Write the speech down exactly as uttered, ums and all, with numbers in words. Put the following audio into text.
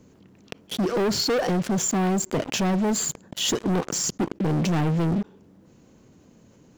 He also emphasized that drivers should not speed when driving.